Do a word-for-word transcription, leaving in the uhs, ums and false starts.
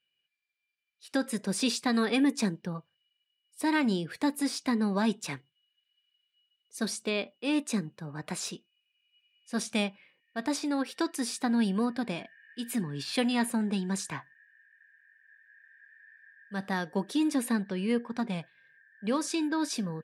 一つ年下の M ちゃんと、さらに二つ下の Y ちゃん。そして A ちゃんと私。そして私の一つ下の妹でいつも一緒に遊んでいました。またご近所さんということで、両親同士も